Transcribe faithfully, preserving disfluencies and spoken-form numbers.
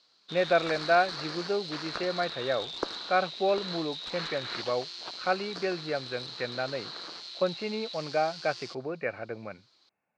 नेदारलेन्डआ जिगुजौ गुजिसे मायथाइयाव कार्फबल मुलुग चेम्पियनशिपआव खालि बेलजियामजों जेननानै खनसेनि अनगा गासैखौबो देरहादोंमोन।